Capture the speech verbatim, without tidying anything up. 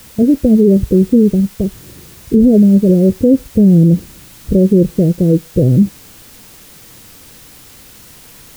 Osittain se johtuu siitä, että ihomaisella ei ole koskaan resursseja käyttöön